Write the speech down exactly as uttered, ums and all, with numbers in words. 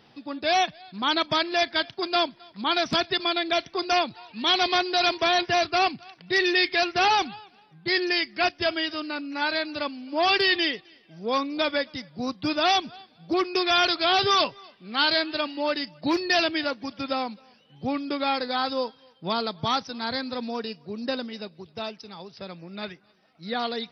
అనుకుంటే మన బండ్లే కట్టుకుందాం, మన సత్తి మనం కట్టుకుందాం, మనమందరం బయలుదేరదాం, ఢిల్లీకి వెళ్దాం. ఢిల్లీ గద్దె మీద ఉన్న నరేంద్ర మోడీని వంగబెట్టి గుద్దుదాం. గుండుగాడు కాదు, నరేంద్ర మోడీ గుండెల మీద గుద్దుదాం. గుండుగాడు కాదు, వాళ్ళ బాస్ నరేంద్ర మోడీ గుండెల మీద గుద్దాల్సిన అవసరం ఉన్నది. ఇవాళ